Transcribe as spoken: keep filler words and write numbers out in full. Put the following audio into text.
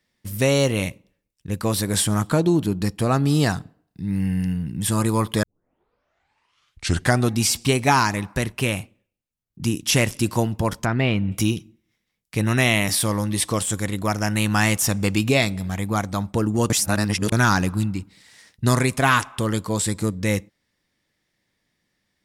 vere le cose che sono accadute, ho detto la mia, mm, mi sono rivolto a... cercando di spiegare il perché di certi comportamenti, che non è solo un discorso che riguarda Neema Ezza e Baby Gang, ma riguarda un po' il watch nazionale, quindi non ritratto le cose che ho detto.